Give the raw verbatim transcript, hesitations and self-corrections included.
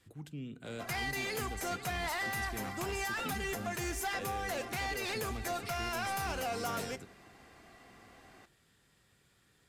guten äh,